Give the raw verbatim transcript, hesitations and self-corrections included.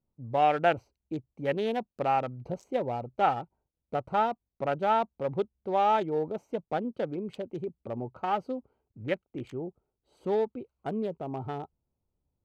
borders इत्यनेन प्रारब्धस्य वार्ता तथा प्रजाप्रभुत्वायोगस्य पञ्चविंशतिः प्रमुखासु व्यक्तिषु सोऽपि अन्यतमः